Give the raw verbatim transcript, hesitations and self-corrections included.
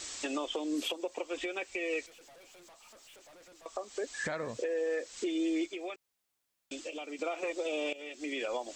No, son, son dos profesiones que, que se, parecen, se parecen bastante. Claro. Eh, y, y bueno, el arbitraje eh, es mi vida, vamos.